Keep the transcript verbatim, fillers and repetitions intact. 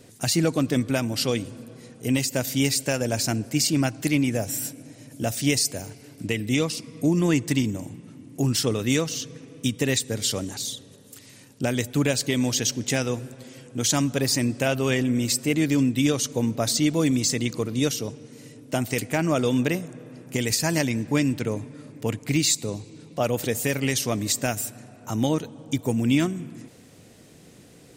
Así lo contemplamos hoy, en esta fiesta de la Santísima Trinidad, la fiesta del Dios uno y trino, un solo Dios y tres personas. Las lecturas que hemos escuchado nos han presentado el misterio de un Dios compasivo y misericordioso, tan cercano al hombre que le sale al encuentro por Cristo para ofrecerle su amistad, amor y comunión